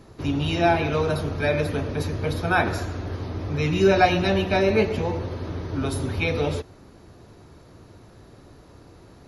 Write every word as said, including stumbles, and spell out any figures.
Intimida y logra sustraerle sus especies personales. Debido a la dinámica del hecho, los sujetos